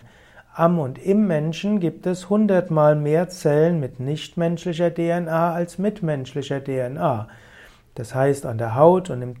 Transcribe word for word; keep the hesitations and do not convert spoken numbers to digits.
Am und im Menschen gibt es hundertmal mehr Zellen mit nichtmenschlicher D N A als mit menschlicher D N A. Das heißt, an der Haut und im